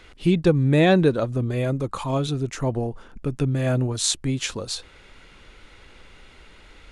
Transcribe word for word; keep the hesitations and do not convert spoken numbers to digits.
He demanded of the man the cause of the trouble, but the man was speechless.